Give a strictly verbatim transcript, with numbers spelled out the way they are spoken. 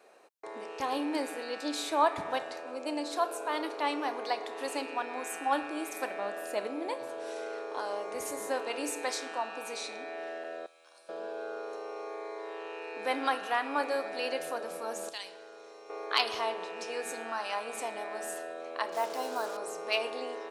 The time is a little short, but within a short span of time I would like to present one more small piece for about seven minutes. Uh, this is a very special composition. When my grandmother played it for the first time, I had tears in my eyes, and I was, at that time I was barely